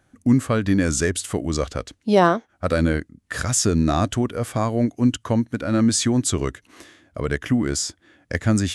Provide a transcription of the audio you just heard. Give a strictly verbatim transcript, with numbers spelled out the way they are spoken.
Unfall, den er selbst verursacht hat. Ja. Hat eine krasse Nahtoderfahrung und kommt mit einer Mission zurück. Aber der Clou ist, er kann sich